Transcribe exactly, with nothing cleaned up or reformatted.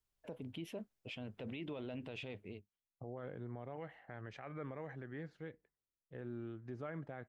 في الكيسة عشان التبريد، ولا انت شايف ايه؟ هو المراوح مش عدد المراوح اللي بيفرق، الديزاين بتاع